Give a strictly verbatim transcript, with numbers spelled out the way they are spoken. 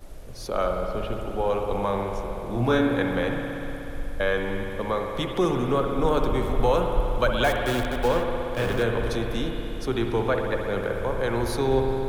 uh, social football amongst women and men, and among people who do not know how to play football but like playing football and they don't have opportunity, so they provide that kind of platform. And also